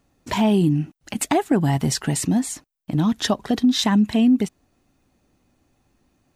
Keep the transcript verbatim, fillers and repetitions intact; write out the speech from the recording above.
Pain. It's everywhere this Christmas. In our chocolate and champagne biscuits.